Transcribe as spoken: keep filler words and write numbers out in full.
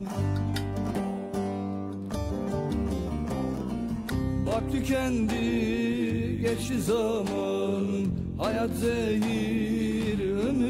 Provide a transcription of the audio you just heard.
Bak tükendi geçti zaman, hayat zehir ömür.